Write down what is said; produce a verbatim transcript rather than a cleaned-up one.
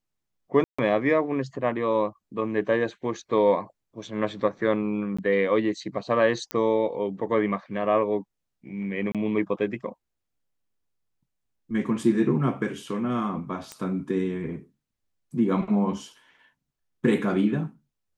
Cuéntame, ¿había algún escenario donde te hayas puesto pues en una situación de, oye, si pasara esto, o un poco de imaginar algo mm, en un mundo hipotético? Me considero una persona bastante, digamos, precavida.